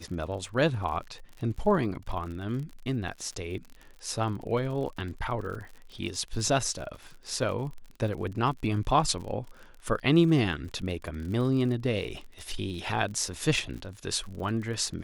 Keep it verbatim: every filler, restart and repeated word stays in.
these metals red hot, and pouring upon them, in that state, some oil and powder he is possessed of, so that it would not be impossible for any man to make a million a day if he had sufficient of this wondrous